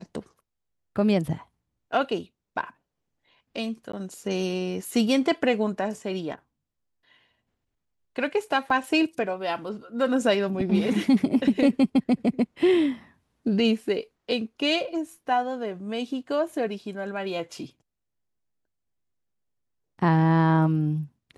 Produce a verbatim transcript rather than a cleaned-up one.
tú. Comienza. Ok, va. Entonces, siguiente pregunta sería, creo que está fácil, pero veamos, no nos ha ido muy bien. Dice, ¿en qué estado de México se originó el mariachi? Am,